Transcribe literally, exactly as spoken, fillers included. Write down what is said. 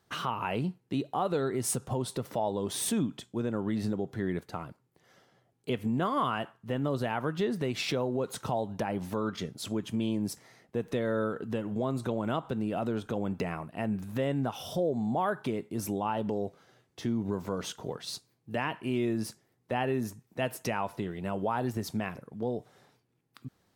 high, the other is supposed to follow suit within a reasonable period of time. If not, then those averages, they show what's called divergence, which means that they're that one's going up and the other's going down. And then the whole market is liable to reverse course. That is that is that's Dow theory. Now, why does this matter? Well,